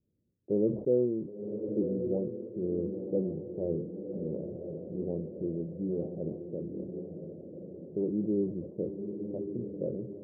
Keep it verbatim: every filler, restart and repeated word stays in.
So let's say that you want to study the chart, uh, you want to review ahead of studying. So what you do is you click Custom Study.